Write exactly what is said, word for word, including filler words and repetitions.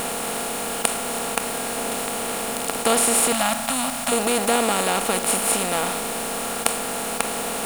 Tɔsisi la to, tɔgbui dama le eƒe titina.